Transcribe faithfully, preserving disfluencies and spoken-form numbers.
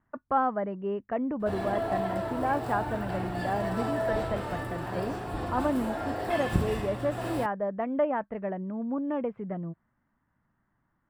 ಹರಪ್ಪಾ-ವರೆಗೆ ಕಂಡುಬರುವ ತನ್ನ ಶಿಲಾಶಾಸನಗಳಿಂದ ದೃಢೀಕರಿಸಲ್ಪಟ್ಟಂತೆ ಅವನು ಉತ್ತರಕ್ಕೆ ಯಶಸ್ವಿಯಾದ ದಂಡಯಾತ್ರೆಗಳನ್ನು ಮುನ್ನಡೆಸಿದನು.